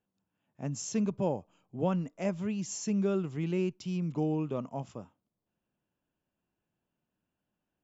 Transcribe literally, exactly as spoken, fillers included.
And Singapore won every single relay team gold on offer.